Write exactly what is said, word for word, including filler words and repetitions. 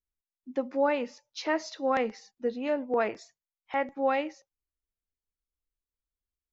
The voice, chest voice, the real voice, head voice.